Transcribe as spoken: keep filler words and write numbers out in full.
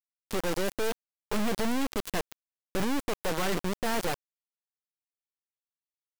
کی وجہ سے انہیں دنیا کی چھت روح آف دا ورلڈ بھی کہا جاتا ہے۔